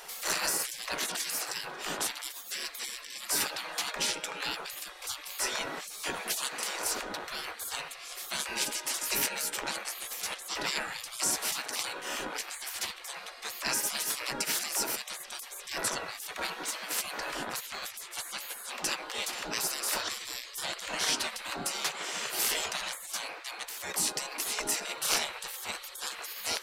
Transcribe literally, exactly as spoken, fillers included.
Willst du den